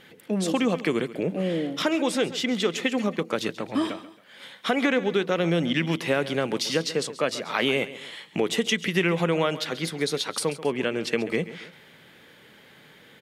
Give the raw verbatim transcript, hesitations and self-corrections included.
어머, 서류 합격을 했고 어. 한 곳은 심지어 최종 합격까지 했다고 합니다. 한겨레 보도에 따르면 일부 대학이나 뭐 지자체에서까지 아예 뭐 챗지피티를 활용한 자기소개서 작성법이라는 제목의